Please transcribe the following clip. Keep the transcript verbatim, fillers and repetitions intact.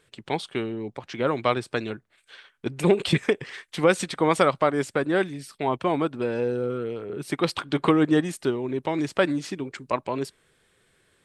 qui pensent qu'au Portugal, on parle espagnol. Donc, tu vois, si tu commences à leur parler espagnol, ils seront un peu en mode, bah, euh, c'est quoi ce truc de colonialiste? On n'est pas en Espagne ici, donc tu me parles pas en espagnol.